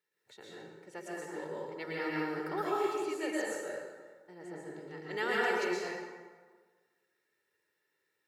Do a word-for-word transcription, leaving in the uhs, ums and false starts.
because that's kind of cool. And every now and then I'm like, oh, hey, did you see this? But that has something to do with that. And now I get to